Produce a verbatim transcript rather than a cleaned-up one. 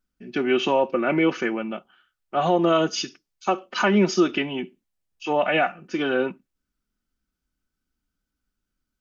就比如说本来没有绯闻的，然后呢，其他他硬是给你说，哎呀，这个人